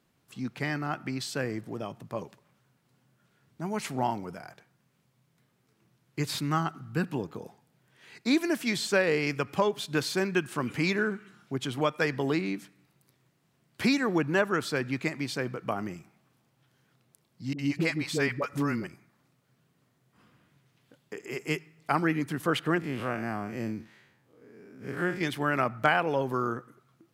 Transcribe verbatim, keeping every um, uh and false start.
You cannot be saved without the Pope. Now, what's wrong with that? It's not biblical. Even if you say the popes descended from Peter, which is what they believe, Peter would never have said, you can't be saved but by me. You, you can't be saved but through me. It, it, I'm reading through First Corinthians right now, and the Corinthians were in a battle over